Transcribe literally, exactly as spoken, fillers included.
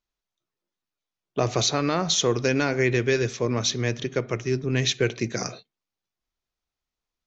La façana s'ordena gairebé de forma simètrica a partir d'un eix vertical.